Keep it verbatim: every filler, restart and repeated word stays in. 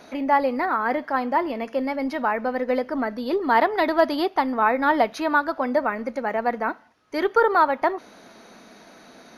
அறிந்தால் என்ன ஆறு காய்ந்தால் எனக்கென்னவென்று வாழ்பவர்களுக்கு மத்தியில் மரம் நடுவதையே தன் வாழ்நாள் லட்சியமாக கொண்டு வாழ்ந்துட்டு வரவர் தான் திருப்பூர் மாவட்டம்